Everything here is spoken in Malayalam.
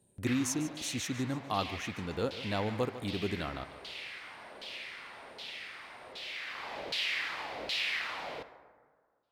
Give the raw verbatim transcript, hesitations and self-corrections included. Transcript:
ഗ്രീസിൽ ശിശുദിനം ആഘോഷിക്കുന്നത് നവംബർ ഇരുപതിനാണ്.